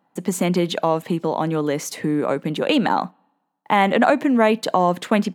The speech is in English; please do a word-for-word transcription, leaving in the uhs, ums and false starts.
the percentage of people on your list who opened your email. And an open rate of twenty